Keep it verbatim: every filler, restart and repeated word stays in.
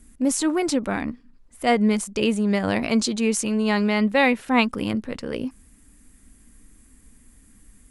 Mister Winterbourne, said Miss Daisy Miller, introducing the young man very frankly and prettily.